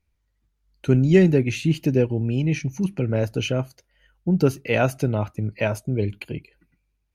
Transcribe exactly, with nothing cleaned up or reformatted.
Turnier in der Geschichte der rumänischen Fußballmeisterschaft und das erste nach dem Ersten Weltkrieg.